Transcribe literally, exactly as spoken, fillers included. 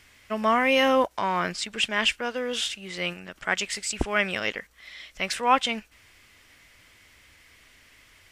Mario on Super Smash Bros. Using the Project sixty-four emulator. Thanks for watching.